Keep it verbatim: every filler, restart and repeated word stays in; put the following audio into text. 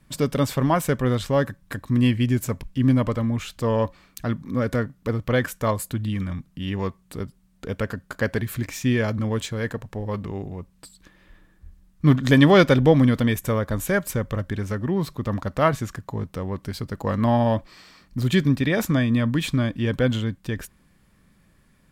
что трансформация произошла, как, как мне видится, именно потому, что это, этот проект стал студийным. И вот это как какая-то рефлексия одного человека по поводу... Вот... Ну, для него этот альбом, у него там есть целая концепция про перезагрузку, там катарсис какой-то, вот и все такое. Но звучит интересно и необычно, и опять же текст